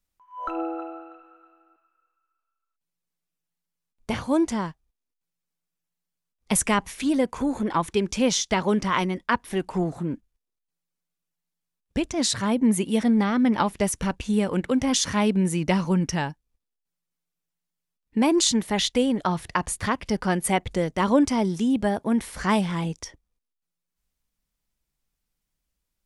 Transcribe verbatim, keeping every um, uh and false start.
Darunter. Es gab viele Kuchen auf dem Tisch, darunter einen Apfelkuchen. Bitte schreiben Sie Ihren Namen auf das Papier und unterschreiben Sie darunter. Menschen verstehen oft abstrakte Konzepte, darunter Liebe und Freiheit.